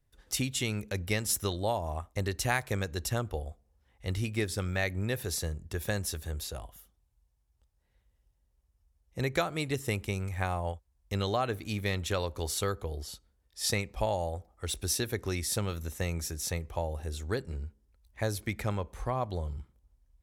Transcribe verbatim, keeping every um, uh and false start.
teaching against the law and attack him at the temple, and he gives a magnificent defense of himself. And it got me to thinking how, in a lot of evangelical circles, Saint Paul, or specifically some of the things that Saint Paul has written, has become a problem